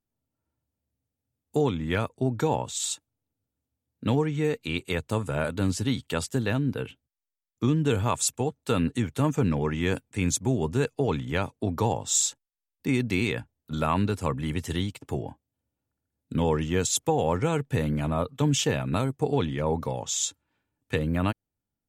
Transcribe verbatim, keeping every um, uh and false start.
Olja och gas. Norge är ett av världens rikaste länder. Under havsbotten utanför Norge finns både olja och gas. Det är det landet har blivit rikt på. Norge sparar pengarna de tjänar på olja och gas. Pengarna